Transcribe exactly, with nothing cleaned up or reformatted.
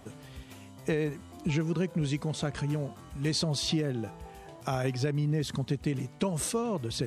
Et je voudrais que nous y consacrions l'essentiel à examiner ce qu'ont été les temps forts de cette